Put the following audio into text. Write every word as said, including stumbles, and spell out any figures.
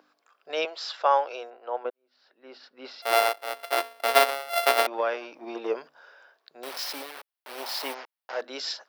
Names found in nominees list this year include Y. William, Nissim Nissim Adis,